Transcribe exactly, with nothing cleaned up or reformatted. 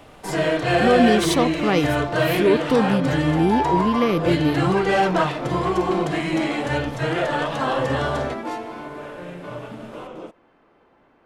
lóní Shoprite tí ó tóbi jù ní orílẹ̀-èdè nìyí.